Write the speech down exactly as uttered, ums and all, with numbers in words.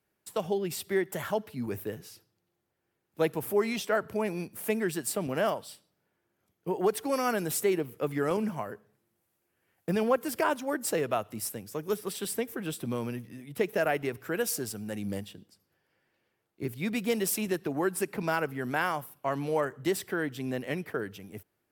Ask the Holy Spirit to help you with this. Like before you start pointing fingers at someone else, what's going on in the state of, of your own heart? And then what does God's word say about these things? Like let's, let's just think for just a moment. You take that idea of criticism that he mentions. If you begin to see that the words that come out of your mouth are more discouraging than encouraging, if